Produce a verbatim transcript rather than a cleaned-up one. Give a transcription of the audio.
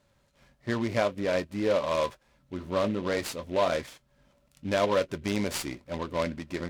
Here we have the idea of we've run the race of life. Now we're at the Bema seat, and we're going to be given